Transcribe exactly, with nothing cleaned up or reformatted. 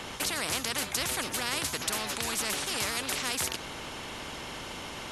And at a different rate, the dog boys are here in case...